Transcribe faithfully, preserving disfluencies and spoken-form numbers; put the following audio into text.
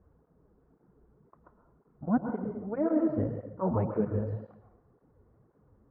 What? Where is it? Oh my goodness.